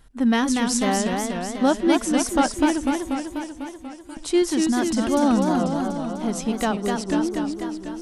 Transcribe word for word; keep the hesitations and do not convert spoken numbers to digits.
The Master said, love makes the spot beautiful. Chooses not to dwell in love, as he got wisdom.